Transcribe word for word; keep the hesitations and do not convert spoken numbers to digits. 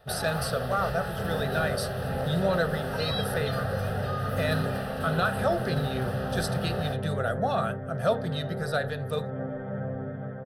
sense of, wow, that was really nice. You want to repay the favor. And I'm not helping you just to get you to do what I want. I'm helping you because I've invoked